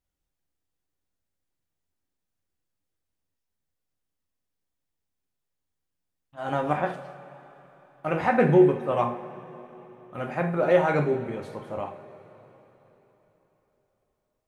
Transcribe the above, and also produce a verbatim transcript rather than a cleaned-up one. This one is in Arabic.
انا بحب انا بحب البوب بصراحه. انا بحب اي حاجه بوب يا اسطى بصراحه.